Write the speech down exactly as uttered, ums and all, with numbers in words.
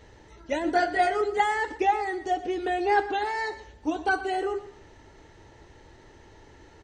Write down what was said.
Cantaterun jap, cante pimenya pe, kutaterun